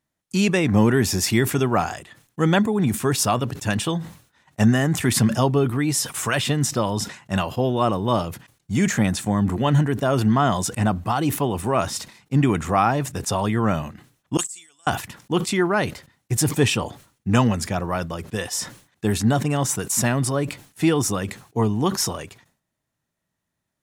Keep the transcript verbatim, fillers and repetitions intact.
eBay Motors is here for the ride. Remember when you first saw the potential? And then through some elbow grease, fresh installs, and a whole lot of love, you transformed one hundred thousand miles and a body full of rust into a drive that's all your own. Look to your left. Look to your right. It's official. No one's got a ride like this. There's nothing else that sounds like, feels like, or looks like